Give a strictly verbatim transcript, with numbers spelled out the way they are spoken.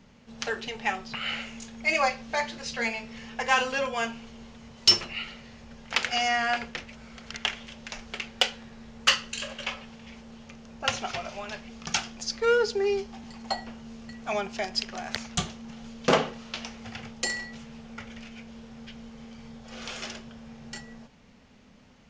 thirteen pounds. Anyway, back to the straining. I got a little one, and that's not what I wanted. Excuse me. I want a fancy glass.